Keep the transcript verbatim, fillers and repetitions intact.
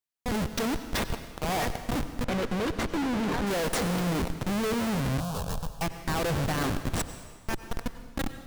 We don't care, and it makes the movie feel to me really and out of bounds.